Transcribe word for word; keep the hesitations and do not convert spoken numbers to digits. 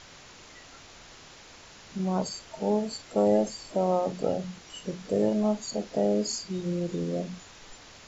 Московская сага, четырнадцатая серия.